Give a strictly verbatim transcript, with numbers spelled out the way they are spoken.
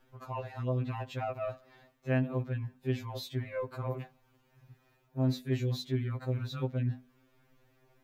We'll call it hello dot java, then open Visual Studio Code. Once Visual Studio Code is open,